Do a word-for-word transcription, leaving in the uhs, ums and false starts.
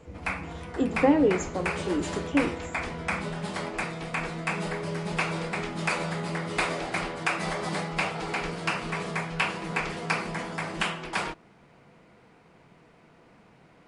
It varies from case to case.